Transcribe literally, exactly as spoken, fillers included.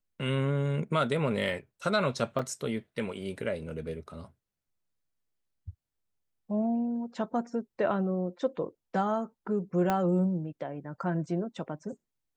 うーん、まあでもね、ただの茶髪と言ってもいいぐらいのレベルかな。おー、茶髪ってあの、ちょっとダークブラウンみたいな感じの茶髪？